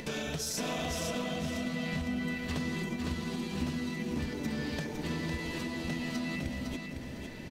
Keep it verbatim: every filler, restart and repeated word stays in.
The sun.